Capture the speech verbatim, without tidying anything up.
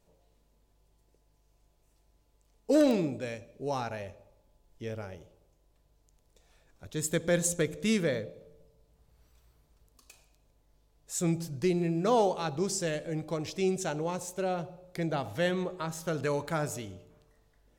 Unde oare erai? Aceste perspective sunt din nou aduse în conștiința noastră când avem astfel de ocazii.